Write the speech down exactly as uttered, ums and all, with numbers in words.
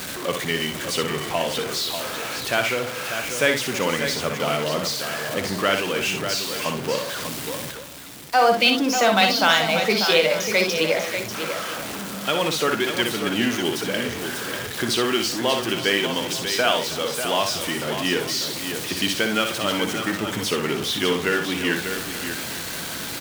of Canadian conservative politics. Tasha, thanks for joining us at Hub Dialogues, and congratulations on the book. Oh, well, thank you so much, Sean. I appreciate it. It's great to be here. I want to start a bit different than usual today. Conservatives love to debate amongst themselves about philosophy and ideas. If you spend enough time with a group of conservatives, you'll invariably hear